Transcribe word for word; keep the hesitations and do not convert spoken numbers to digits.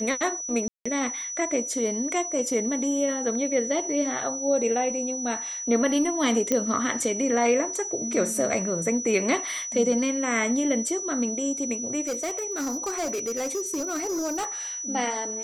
á, mình thấy là các cái chuyến các cái chuyến mà đi ờ, giống như Vietjet đi hả, ông vua delay đi, nhưng mà nếu mà đi nước ngoài thì thường họ hạn chế delay lắm, chắc cũng kiểu sợ ảnh hưởng danh tiếng á. Ừ. Thế thế nên là như lần trước mà mình đi thì mình cũng đi Vietjet đấy mà không có hề bị delay chút xíu nào hết luôn á. Ừ. Mà